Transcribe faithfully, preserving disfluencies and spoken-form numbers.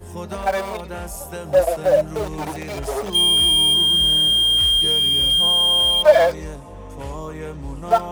خدا دست حسین روزی رسونه گریه های پای مونا